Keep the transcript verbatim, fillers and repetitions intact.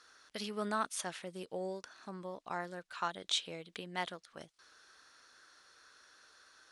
but he will not suffer the old, humble Arler cottage here to be meddled with.